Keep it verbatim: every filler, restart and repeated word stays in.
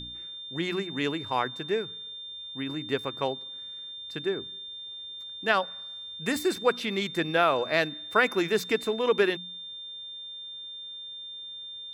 Really, really hard to do. Really difficult to do. Now, this is what you need to know, and frankly, this gets a little bit in